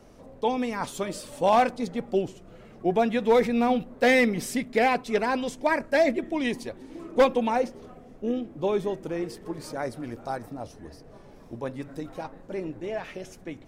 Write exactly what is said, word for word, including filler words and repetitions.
Tomem ações fortes de pulso. O bandido hoje não teme sequer atirar nos quartéis de polícia, quanto mais um, dois ou três policiais militares nas ruas. O bandido tem que aprender a respeitar.